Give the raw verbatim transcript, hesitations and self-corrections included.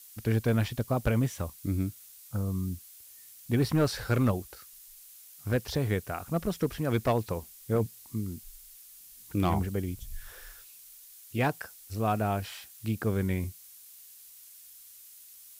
protože to je naše taková premisa. Mm-hmm. Um, kdybys měl shrnout ve třech větách, naprosto upřímně vypal to, jo, no. Může být víc. Jak zvládáš geekoviny